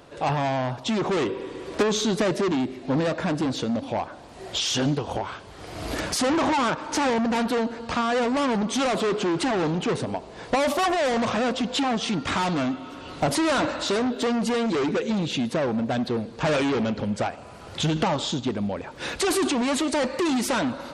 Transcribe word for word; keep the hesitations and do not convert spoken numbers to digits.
啊聚会，都是在这里我们要看见神的话，神的话。神的话在我们当中，他要让我们知道说主叫我们做什么，然后包括我们还要去教训他们啊，这样神中间有一个应许在我们当中，他要与我们同在，直到世界的末了。这是主耶稣在地上